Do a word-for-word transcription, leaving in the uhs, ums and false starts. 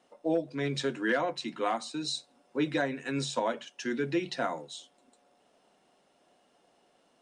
augmented reality glasses, we gain insight to the details.